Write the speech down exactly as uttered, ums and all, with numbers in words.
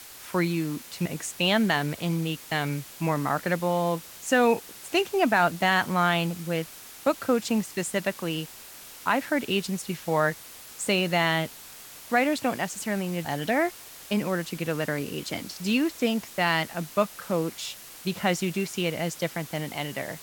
for you to expand them and make them more marketable. So thinking about that line with book coaching specifically, I've heard agents before say that writers don't necessarily need an editor in order to get a literary agent. Do you think that a book coach, because you do see it as different than an editor,